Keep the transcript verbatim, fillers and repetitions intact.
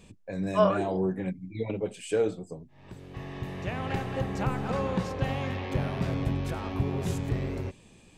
and then oh, now we're going to be doing a bunch of shows with them. Down at the taco stand.